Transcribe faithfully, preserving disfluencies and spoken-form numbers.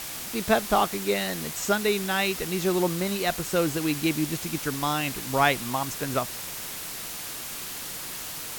Happy Pep Talk again. It's Sunday night, and these are little mini episodes that we give you just to get your mind right. Mom spends about